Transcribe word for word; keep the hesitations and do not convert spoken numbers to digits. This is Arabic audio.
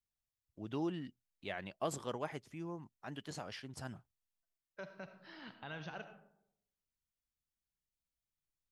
ودول يعني اصغر واحد فيهم عنده تسعة وعشرين سنة. انا مش عارف.